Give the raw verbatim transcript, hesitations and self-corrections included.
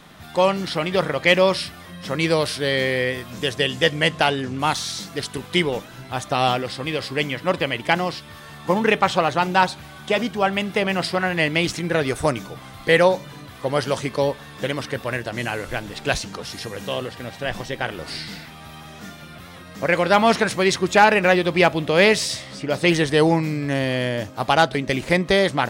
con sonidos rockeros, sonidos eh, desde el death metal más destructivo hasta los sonidos sureños norteamericanos, con un repaso a las bandas que habitualmente menos suenan en el mainstream radiofónico, pero, como es lógico, tenemos que poner también a los grandes clásicos y sobre todo los que nos trae José Carlos. Os recordamos que nos podéis escuchar en radiotopía punto es, si lo hacéis desde un eh, aparato inteligente, smartphone,